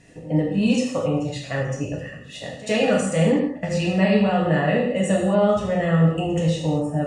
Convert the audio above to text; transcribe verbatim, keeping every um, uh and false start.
in the beautiful English county of Hampshire. Jane Austen, as you may well know, is a world-renowned English author